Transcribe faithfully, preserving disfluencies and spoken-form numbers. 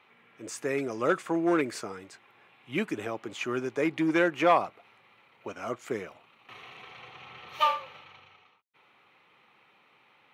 and staying alert for warning signs, you can help ensure that they do their job without fail.